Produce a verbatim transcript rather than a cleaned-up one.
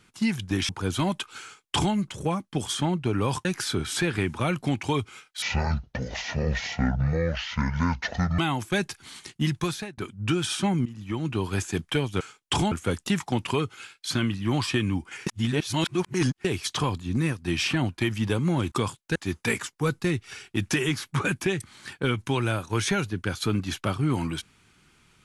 des chiens présentent trente-trois pour cent de leur cortex cérébral contre cinq pour cent seulement chez l'être humain. En fait, ils possèdent deux cents millions de récepteurs de trente olfactifs contre cinq millions chez nous. Les extraordinaires des chiens ont évidemment été exploités, été exploités pour la recherche des personnes disparues, on le sait.